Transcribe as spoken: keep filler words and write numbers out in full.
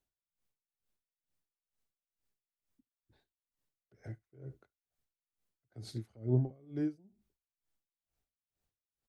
Bergwerk. Kannst du die Frage nochmal lesen?